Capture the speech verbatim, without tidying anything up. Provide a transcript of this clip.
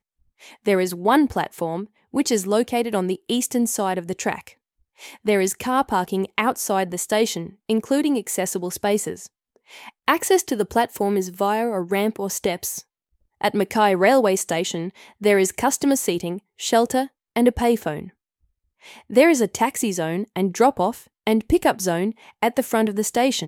There is one platform which is located on the eastern side of the track. There is car parking outside the station, including accessible spaces. Access to the platform is via a ramp or steps. At Mackay Railway Station, there is customer seating, shelter and a payphone. There is a taxi zone and drop-off and pick-up zone at the front of the station.